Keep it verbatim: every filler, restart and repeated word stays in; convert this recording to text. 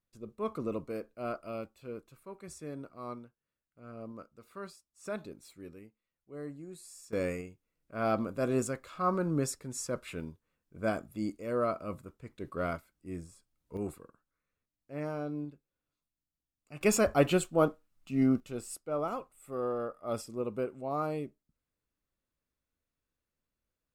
to the book a little bit uh, uh, to, to focus in on um, the first sentence, really, where you say um, that it is a common misconception that the era of the pictograph is over. And I guess I, I just want you to spell out for us a little bit why